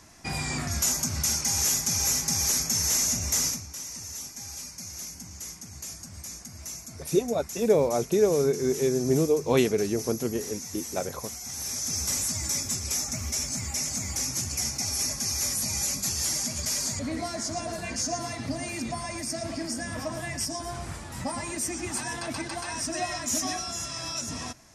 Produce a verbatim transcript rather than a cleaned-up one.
Sí, al tiro, al tiro en el minuto. Oye, pero yo encuentro que el, la mejor. If you'd like to have the next slide, please buy your tokens now for the next one. Buy your tickets now if you'd like to ride. Come on.